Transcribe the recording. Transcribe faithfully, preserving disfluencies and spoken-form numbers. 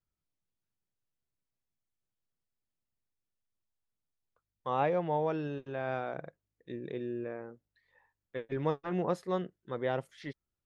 ما ايوه، ما هو ال ال ال المنمو اصلا ما بيعرفش.